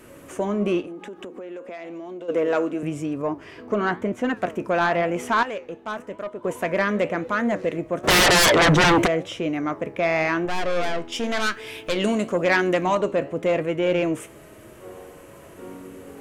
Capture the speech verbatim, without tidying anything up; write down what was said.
fondi in tutto quello che è il mondo dell'audiovisivo, con un'attenzione particolare alle sale, e parte proprio questa grande campagna per riportare la gente al cinema, perché andare al cinema è l'unico grande modo per poter vedere un film